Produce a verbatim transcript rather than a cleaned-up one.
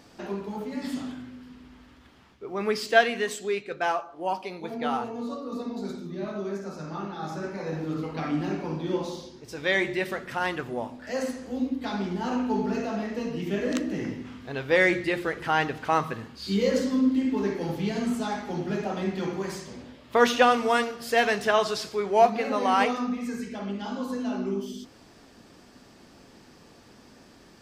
con confianza. But when we study this week about walking with God, nosotros hemos estudiado esta semana acerca de nuestro caminar con Dios, it's a very different kind of walk. Es un caminar completamente diferente. And a very different kind of confidence. Y es un tipo de confianza completamente opuesto. First John one seven tells us if we walk in the light, dice, si caminamos en la luz,